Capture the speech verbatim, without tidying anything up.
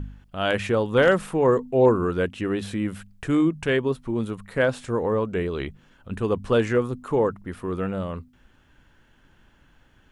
I shall therefore order that you receive two tablespoons of castor oil daily, until the pleasure of the court be further known.